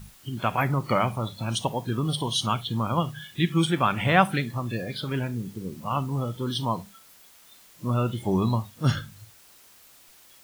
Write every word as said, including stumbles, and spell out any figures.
der er bare ikke noget at gøre, for han står og bliver ved med at stå og snakke til mig. Han var, lige pludselig var han herreflink ham der, ikke? Så ville han jo, det var, nu havde det var ligesom om, nu havde de fået mig.